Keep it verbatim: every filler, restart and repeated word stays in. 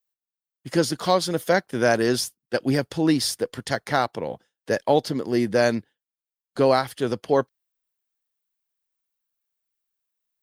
Because the cause and effect of that is that we have police that protect capital, that ultimately then go after the poor